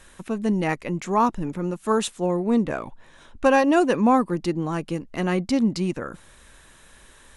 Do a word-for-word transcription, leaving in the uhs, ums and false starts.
of the neck and drop him from the first floor window. But I know that Margaret didn't like it, and I didn't either.